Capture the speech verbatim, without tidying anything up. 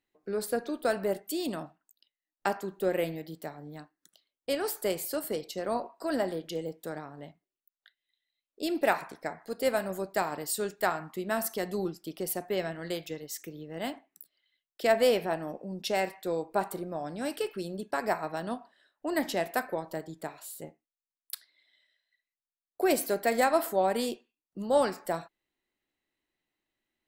lo Statuto Albertino a tutto il Regno d'Italia e lo stesso fecero con la legge elettorale. In pratica potevano votare soltanto i maschi adulti che sapevano leggere e scrivere, che avevano un certo patrimonio e che quindi pagavano una certa quota di tasse. Questo tagliava fuori molta